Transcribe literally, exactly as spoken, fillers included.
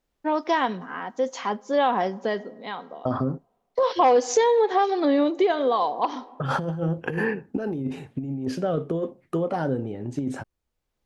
不知道干嘛，在查资料还是在怎么样的，啊哈，就好羡慕他们能用电脑啊。那你你你是到多多大的年纪才？